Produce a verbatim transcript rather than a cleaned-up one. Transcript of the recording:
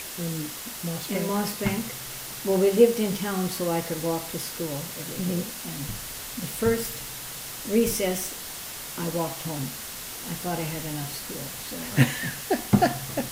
in Moss Bank. In Moss Bank. Well, we lived in town so I could walk to school every day. Mm-hmm. And the first recess, I walked home. I thought I had enough school. So.